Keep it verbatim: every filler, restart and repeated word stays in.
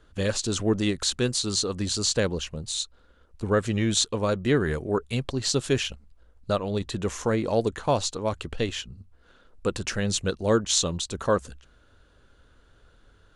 Vast as were the expenses of these establishments, the revenues of Iberia were amply sufficient not only to defray all the cost of occupation, but to transmit large sums to Carthage.